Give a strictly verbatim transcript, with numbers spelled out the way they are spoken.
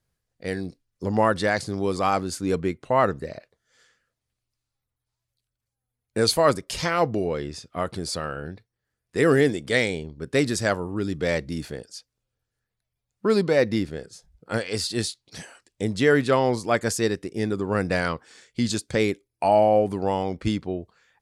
And Lamar Jackson was obviously a big part of that. As far as the Cowboys are concerned, they were in the game, but they just have a really bad defense. Really bad defense. Uh, it's just, and Jerry Jones, like I said at the end of the rundown, he just paid all the wrong people